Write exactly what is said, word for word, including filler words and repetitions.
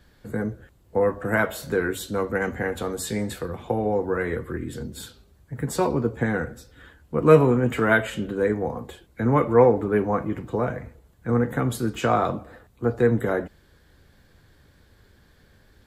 with them, or perhaps there's no grandparents on the scenes for a whole array of reasons. And consult with the parents. What level of interaction do they want? And what role do they want you to play? And when it comes to the child, let them guide you.